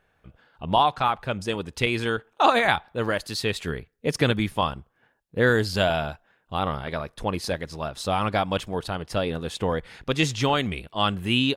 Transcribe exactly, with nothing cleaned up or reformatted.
A mall cop comes in with a taser. Oh, yeah, the rest is history. It's going to be fun. There's, uh, well, I don't know, I got like twenty seconds left, so I don't got much more time to tell you another story. But just join me on the